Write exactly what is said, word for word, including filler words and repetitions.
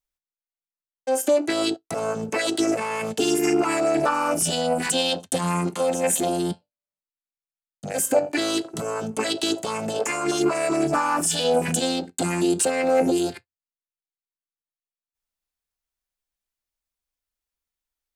It's the beat boom, breaking down, he's the one who loves you deep down, endlessly. It's the beat boom, break it down, the only one who loves you deep down, eternally.